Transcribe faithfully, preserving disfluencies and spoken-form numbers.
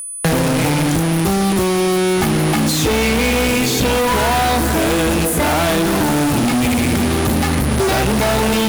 其实我很在乎你，难道你